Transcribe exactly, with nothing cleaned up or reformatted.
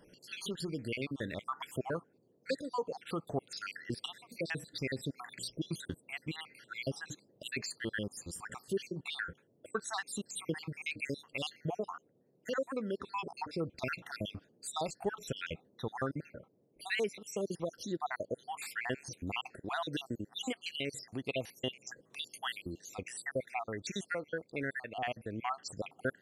closer to the game than ever before, Michelob Ultra Coors is giving fans a chance to have exclusive N B A prizes and experiences like official beer, courtside seats for the N B A game, and more. Head over to Michelob Ultra dot com slash courtside to learn more. Today's episode is brought to you by our old friends, Mack Weldon. In any case, we can have things like this way, like zero-calorie cheeseburger, internet ads, and Mark's Butter.